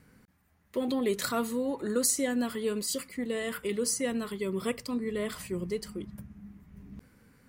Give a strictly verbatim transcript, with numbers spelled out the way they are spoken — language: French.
Pendant les travaux, l'océanarium circulaire et l'océanarium rectangulaire furent détruits.